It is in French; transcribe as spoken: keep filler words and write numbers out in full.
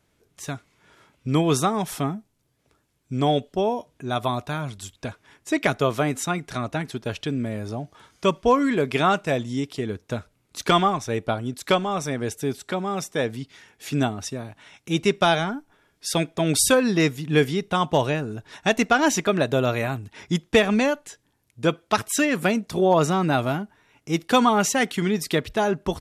temps. Nos enfants n'ont pas l'avantage du temps. Tu sais, quand tu as vingt-cinq trente ans que tu veux t'acheter une maison, tu n'as pas eu le grand allié qui est le temps. Tu commences à épargner, tu commences à investir, tu commences ta vie financière. Et tes parents sont ton seul levier, levier temporel. Hein, tes parents, c'est comme la DeLorean. Ils te permettent de partir vingt-trois ans en avant et de commencer à accumuler du capital pour